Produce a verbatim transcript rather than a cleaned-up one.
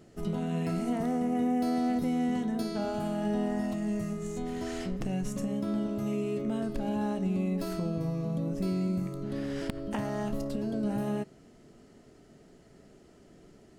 My head in a vice, destined to leave my body for the afterlife.